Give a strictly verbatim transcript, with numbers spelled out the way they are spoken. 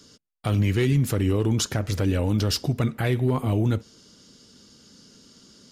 Al nivell inferior uns caps de lleons escupen aigua a una